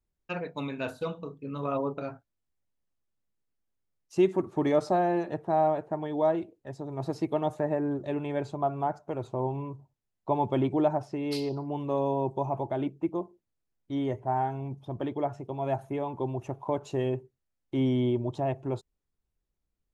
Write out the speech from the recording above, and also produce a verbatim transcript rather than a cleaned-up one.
La recomendación, porque no va a otra. Sí, Furiosa está, está muy guay. Eso, no sé si conoces el, el universo Mad Max, pero son como películas así en un mundo post-apocalíptico y están, son películas así como de acción con muchos coches y muchas explosiones.